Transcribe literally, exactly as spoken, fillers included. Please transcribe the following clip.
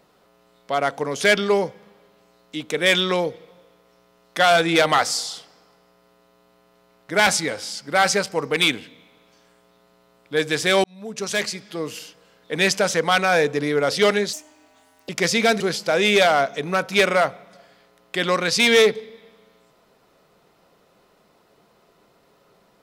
para conocerlo y quererlo cada día más. Gracias, gracias por venir. Les deseo muchos éxitos en esta semana de deliberaciones y que sigan su estadía en una tierra que los recibe